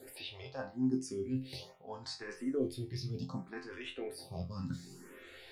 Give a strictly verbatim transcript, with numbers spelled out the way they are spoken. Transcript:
sechzig Metern hingezogen und der Silozug ist über die komplette Richtungsfahrbahn